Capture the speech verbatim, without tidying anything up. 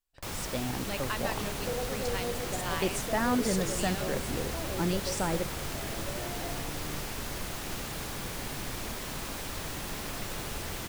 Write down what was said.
stand like, or I'm wall. Not joking, three times the size. It's found in the center of you, on each side of